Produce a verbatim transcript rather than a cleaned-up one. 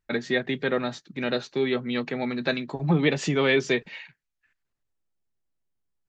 Parecía a ti, pero no, es- no eras tú, Dios mío, qué momento tan incómodo hubiera sido ese.